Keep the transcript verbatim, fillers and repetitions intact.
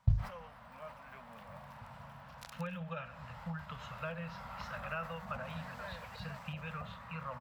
Fue lugar de cultos solares y sagrado para ídolos celtíberos y romanos.